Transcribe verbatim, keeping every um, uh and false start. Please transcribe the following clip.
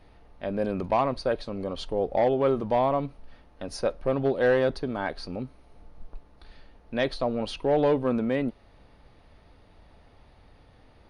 And then in the bottom section, I'm going to scroll all the way to the bottom and set printable area to maximum. Next, I want to scroll over in the menu